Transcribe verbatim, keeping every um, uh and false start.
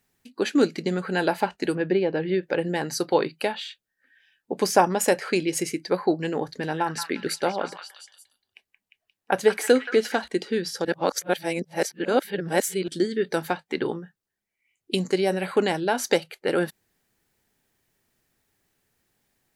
Flickors multidimensionella fattigdom är bredare och djupare än mäns och pojkars. Och på samma sätt skiljer sig situationen åt mellan landsbygd och stad. Att växa upp i ett fattigt hushåll har för med sig ett liv utan fattigdom. Intergenerationella aspekter och en